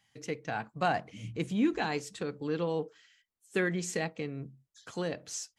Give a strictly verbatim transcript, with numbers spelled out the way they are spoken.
TikTok. But if you guys took little thirty second clips